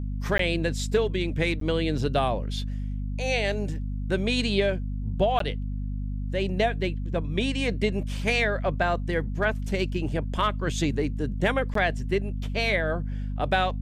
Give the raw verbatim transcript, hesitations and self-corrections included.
crane that's still being paid millions of dollars. And the media bought it. They ne- they the media didn't care about their breathtaking hypocrisy. They the Democrats didn't care about